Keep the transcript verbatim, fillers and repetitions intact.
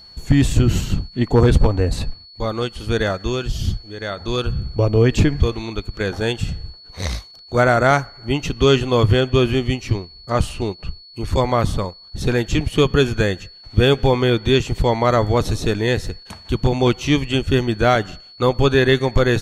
Ofícios e correspondência. Boa noite, os vereadores, vereadora. Boa noite. Todo mundo aqui presente. Guarará, vinte e dois de novembro de dois mil e vinte e um. Assunto: informação. Excelentíssimo senhor presidente, venho por meio deste informar a vossa excelência que por motivo de enfermidade não poderei comparecer